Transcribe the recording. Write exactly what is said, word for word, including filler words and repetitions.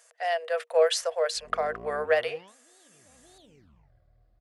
And, of course, the horse and cart were ready.